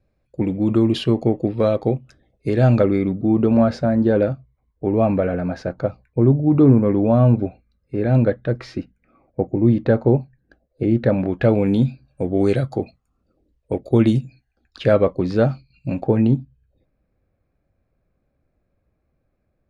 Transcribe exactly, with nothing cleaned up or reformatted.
ku luguudo olusooka okuvaako era nga lwe luguudo Mwasanjala olwambalala Masaka. Oluguudo luno luwanvu era nga takisi okuluyitako eyita mu butawuni obuwerako okuli Kyabakuza, Nkoni,